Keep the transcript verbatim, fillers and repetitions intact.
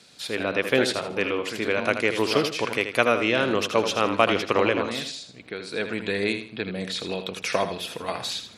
en la defensa de los ciberataques rusos porque cada día nos causan varios problemas.